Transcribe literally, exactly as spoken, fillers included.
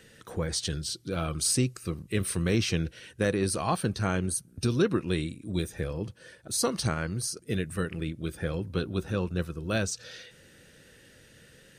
questions, um, seek the information that is oftentimes deliberately withheld, sometimes inadvertently withheld, but withheld nevertheless.